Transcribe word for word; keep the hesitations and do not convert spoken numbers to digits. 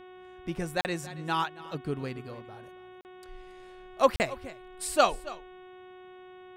because that is not a good way to go about it. Okay, so